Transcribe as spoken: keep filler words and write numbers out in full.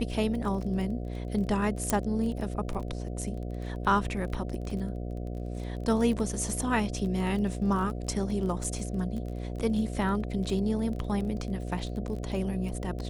became an old man and died suddenly of apoplexy after a public dinner. Dolly was a society man of mark till he lost his money. Then he found congenial employment in a fashionable tailoring establishment.